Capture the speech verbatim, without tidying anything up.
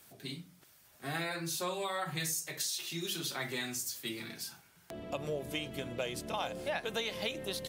P. And so are his excuses against veganism. A more vegan-based diet. Yeah. But they hate this